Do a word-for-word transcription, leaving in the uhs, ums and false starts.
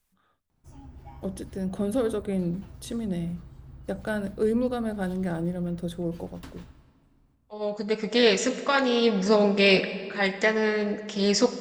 어쨌든 건설적인 취미네. 약간 의무감에 가는 게 아니라면 더 좋을 것 같고. 어, 근데 그게 습관이 무서운 게 갈 때는 계속